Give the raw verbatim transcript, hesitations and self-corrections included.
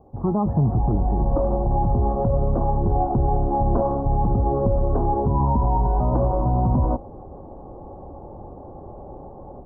production facilities.